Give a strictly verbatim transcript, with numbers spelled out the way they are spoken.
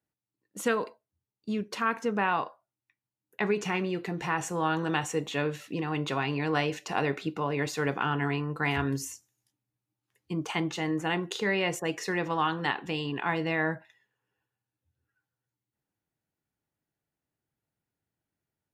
so you talked about every time you can pass along the message of, you know, enjoying your life to other people, you're sort of honoring Graham's intentions. And I'm curious, like sort of along that vein, are there